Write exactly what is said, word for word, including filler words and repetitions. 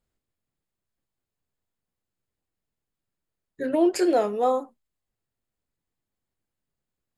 人工智能吗？